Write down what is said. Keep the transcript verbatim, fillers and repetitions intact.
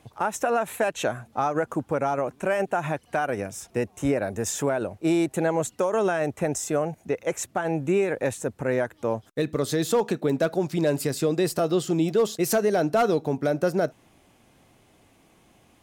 Hasta la fecha ha recuperado treinta hectáreas de tierra, de suelo, y tenemos toda la intención de expandir este proyecto. El proceso, que cuenta con financiación de Estados Unidos, es adelantado con plantas nativas